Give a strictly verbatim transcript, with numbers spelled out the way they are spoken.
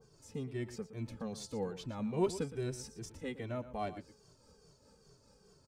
sixteen gigs of internal storage. Now most of this is taken up by the